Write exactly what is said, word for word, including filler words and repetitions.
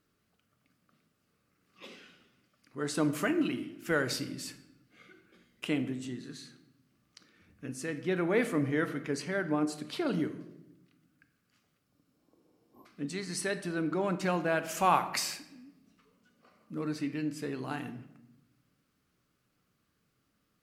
where some friendly Pharisees came to Jesus and said, "Get away from here because Herod wants to kill you." And Jesus said to them, "Go and tell that fox." Notice he didn't say lion.